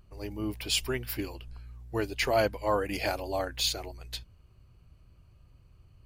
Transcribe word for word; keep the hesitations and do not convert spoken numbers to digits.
moved to Springfield, where the tribe already had a large settlement.